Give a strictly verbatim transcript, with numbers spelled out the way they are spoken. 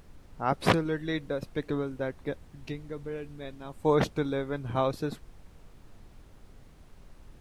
Absolutely despicable that g- gingerbread men are forced to live in houses